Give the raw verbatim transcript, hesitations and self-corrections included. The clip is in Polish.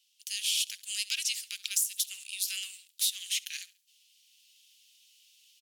też taką najbardziej chyba klasyczną i uznaną książkę.